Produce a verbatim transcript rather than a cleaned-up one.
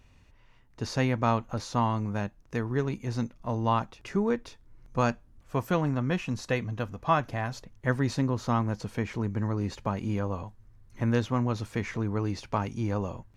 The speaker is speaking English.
to say about a song that there really isn't a lot to it, but fulfilling the mission statement of the podcast, every single song that's officially been released by E L O. And this one was officially released by E L O.